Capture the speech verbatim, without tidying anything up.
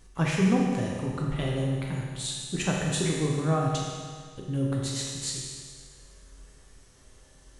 I shall not therefore compare them accounts, which have considerable variety, but no consistency.